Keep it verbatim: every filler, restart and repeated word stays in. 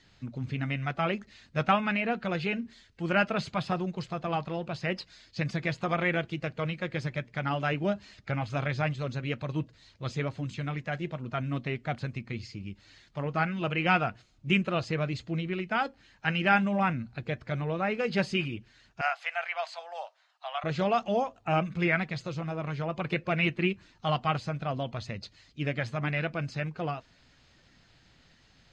un confinament metàl·lic, de tal manera que la gent podrà traspassar d'un costat a l'altre del passeig sense aquesta barrera arquitectònica que és aquest canal d'aigua que en els darrers anys doncs, havia perdut la seva funcionalitat i per tant no té cap sentit que hi sigui. Per tant, la brigada, dintre la seva disponibilitat, anirà anul·lant aquest canaló d'aigua, ja sigui eh, fent arribar el sauló a la rajola o ampliant aquesta zona de rajola perquè penetri a la part central del passeig. I d'aquesta manera pensem que la